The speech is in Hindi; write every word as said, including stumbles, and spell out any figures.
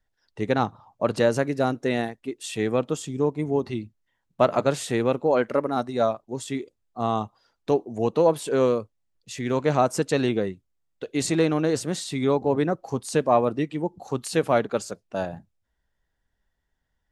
ठीक है ना। और जैसा कि जानते हैं कि शेवर तो शीरो की वो थी, पर अगर शेवर को अल्टर बना दिया वो शी आ, तो वो तो अब श- शीरो के हाथ से चली गई। तो इसीलिए इन्होंने इसमें शीरो को भी ना खुद से पावर दी कि वो खुद से फाइट कर सकता है।